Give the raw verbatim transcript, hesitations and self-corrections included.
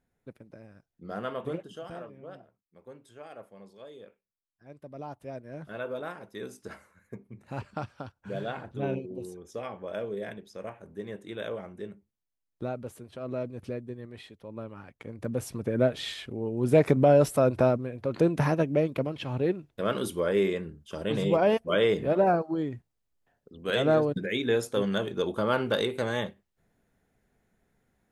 انت ما انا ما رجعت كنتش اعرف تاني اه. بقى، ما كنتش اعرف وانا صغير. يعني انت بلعت يعني ها. انا بلعت يا اسطى. بلعت لا لا بس. وصعبة قوي يعني، بصراحة الدنيا تقيلة قوي عندنا. لا بس ان شاء الله يا ابني تلاقي الدنيا مشيت والله معاك انت، بس ما تقلقش و- وذاكر بقى يا اسطى. انت انت قلت لي امتحاناتك باين كمان شهرين. كمان اسبوعين، شهرين ايه، اسبوعين. يا اسبوعين. لهوي. يا اسبوعين يا لهوي. اسطى، ادعي لي يا اسطى والنبي ده. وكمان ده ايه كمان،